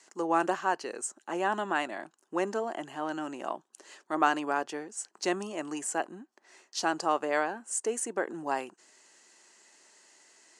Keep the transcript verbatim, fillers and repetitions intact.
LaWanda Hodges, Ayana Miner, Wendell and Helen O'Neill, Romani Rogers, Jemmy and Lee Sutton, Chantal Vera, Stacey Burton White,